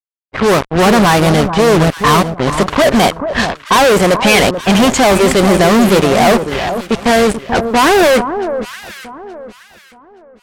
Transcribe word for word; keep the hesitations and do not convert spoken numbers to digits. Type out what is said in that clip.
What am I going to do without this equipment? I was in a panic, and he tells us in his own video, because prior